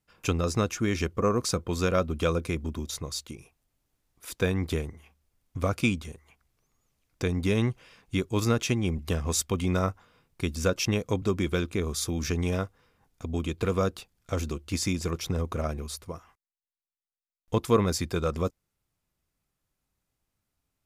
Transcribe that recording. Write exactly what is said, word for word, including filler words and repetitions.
čo naznačuje, že prorok sa pozerá do ďalekej budúcnosti. V ten deň. V aký deň? Ten deň je označením Dňa Hospodina, keď začne obdobie veľkého súženia a bude trvať až do tisícročného kráľovstva. Otvorme si teda dva